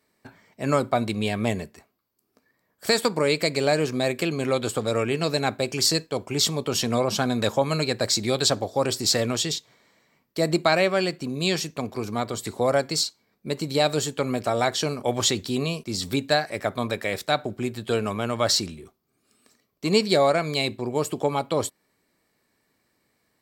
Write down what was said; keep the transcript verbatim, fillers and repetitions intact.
ενώ η πανδημία μένεται. Χθες το πρωί, η καγκελάριος Μέρκελ, μιλώντας στο Βερολίνο, δεν απέκλεισε το κλείσιμο των συνόρων σαν ενδεχόμενο για ταξιδιώτες από χώρες της Ένωσης και αντιπαρέβαλε τη μείωση των κρουσμάτων στη χώρα της με τη διάδοση των μεταλλάξεων όπως εκείνη της Β εκατόν δεκαεπτά που πλήττει το Ηνωμένο Βασίλειο. Την ίδια ώρα, μια υπουργός του κόμματός